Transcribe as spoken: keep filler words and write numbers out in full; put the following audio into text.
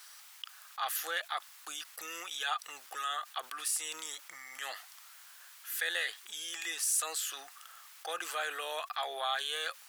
Afoué akpikun ya nglan abluseni nyon. Fele ile sansu Côte d'Ivoire lo awaye